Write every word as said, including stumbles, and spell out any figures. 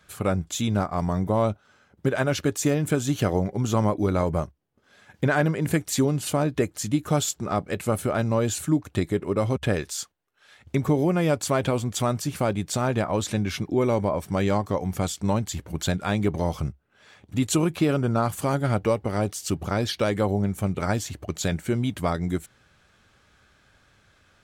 Francina Armengol, mit einer speziellen Versicherung um Sommerurlauber. In einem Infektionsfall deckt sie die Kosten ab, etwa für ein neues Flugticket oder Hotels. Im Corona-Jahr zweitausendzwanzig war die Zahl der ausländischen Urlauber auf Mallorca um fast neunzig Prozent eingebrochen. Die zurückkehrende Nachfrage hat dort bereits zu Preissteigerungen von dreißig Prozent für Mietwagen geführt.